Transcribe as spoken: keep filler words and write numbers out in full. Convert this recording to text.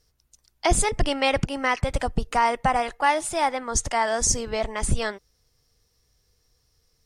Es el primer primate tropical para el cual se ha demostrado su hibernación.